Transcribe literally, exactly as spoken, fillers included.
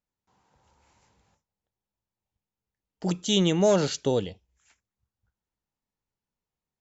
пути не можешь что ли